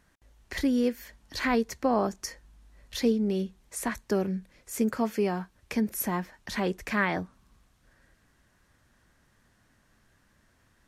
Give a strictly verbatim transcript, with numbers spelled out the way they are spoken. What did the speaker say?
Prif rhaid bod rheini Sadwrn sy'n cofio cyntaf rhaid cael.